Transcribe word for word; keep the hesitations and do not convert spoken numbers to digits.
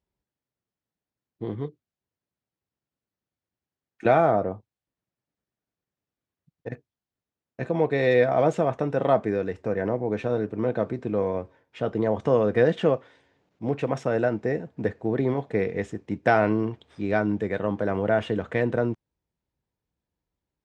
Ujú. Claro. Es es como que avanza bastante rápido la historia, ¿no? Porque ya del primer capítulo ya teníamos todo. Que de hecho, mucho más adelante descubrimos que ese titán gigante que rompe la muralla y los que entran